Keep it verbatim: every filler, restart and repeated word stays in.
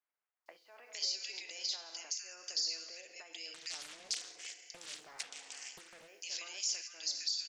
Això requereix un temps d'adaptació per veure la lleugerament en detall, difereix segons les persones.